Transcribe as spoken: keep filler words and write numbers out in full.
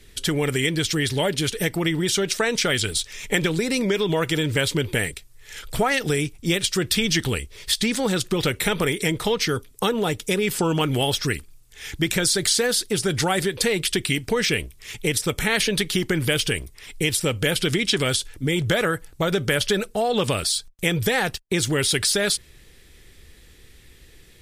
to one of the industry's largest equity research franchises and a leading middle-market investment bank. Quietly, yet strategically, Stifel has built a company and culture unlike any firm on Wall Street. Because success is the drive it takes to keep pushing. It's the passion to keep investing. It's the best of each of us made better by the best in all of us. And that is where success